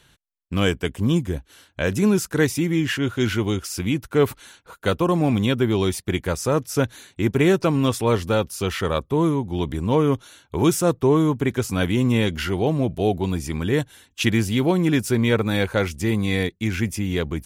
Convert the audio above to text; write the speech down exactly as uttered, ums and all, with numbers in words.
Но эта книга — один из красивейших и живых свитков, к которому мне довелось прикасаться и при этом наслаждаться широтою, глубиною, высотою прикосновения к живому Богу на земле через его нелицемерное хождение и житие-бытие.